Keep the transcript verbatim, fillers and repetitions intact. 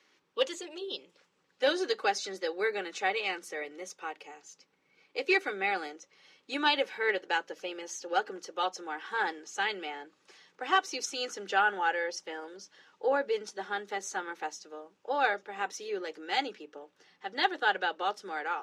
What does it mean? Those are the questions that we're going to try to answer in this podcast. If you're from Maryland, you might have heard about the famous Welcome to Baltimore Hun sign man. Perhaps you've seen some John Waters films, or been to the HunFest Summer Festival, or perhaps you, like many people, have never thought about Baltimore at all.